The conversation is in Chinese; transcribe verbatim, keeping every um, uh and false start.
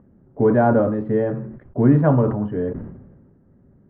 国家的那些国际项目的同学